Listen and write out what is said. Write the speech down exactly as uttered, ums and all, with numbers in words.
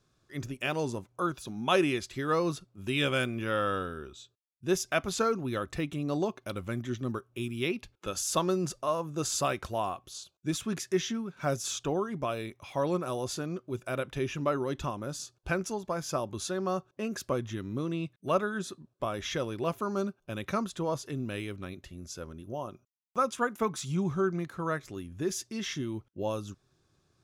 into the annals of Earth's mightiest heroes, the Avengers. This episode, we are taking a look at Avengers number eighty-eight, The Summons of the Cyclops. This week's issue has story by Harlan Ellison with adaptation by Roy Thomas, pencils by Sal Buscema, inks by Jim Mooney, letters by Shelley Lefferman, and it comes to us in May of nineteen seventy-one. That's right, folks, you heard me correctly. This issue was